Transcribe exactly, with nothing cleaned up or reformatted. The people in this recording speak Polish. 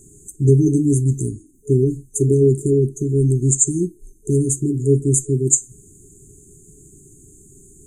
Dowody niezbite. To, co białe ciało odczuwa na wyjściu, to jest mógł wypiskować